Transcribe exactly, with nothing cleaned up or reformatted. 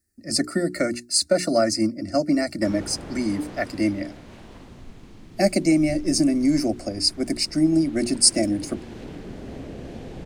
is a career coach specializing in helping academics leave academia. Academia is an unusual place with extremely rigid standards for